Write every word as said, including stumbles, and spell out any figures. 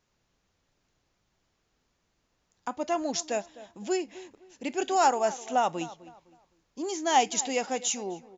А потому что вы, репертуар у вас слабый, и не знаете, что я хочу.